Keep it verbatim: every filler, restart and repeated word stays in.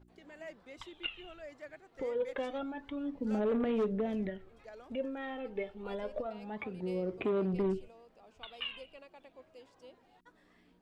Polkaramatun kumaluma Uganda. Gemara de malakwa maki gor kendi. সবাই ঈদের কেনাকাটা করতে এসেছে